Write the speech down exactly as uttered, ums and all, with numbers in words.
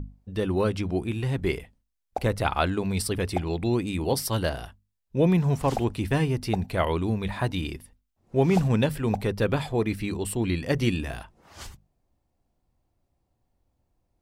أدى الواجب إلا به، كتعلم صفة الوضوء والصلاة، ومنه فرض كفاية كعلوم الحديث، ومنه نفل كالتبحر في أصول الأدلة.